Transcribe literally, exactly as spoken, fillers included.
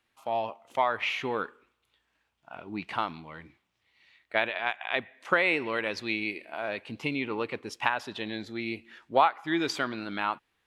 far, far short uh, we come, Lord. God, I, I pray, Lord, as we uh, continue to look at this passage and as we walk through the Sermon on the Mount,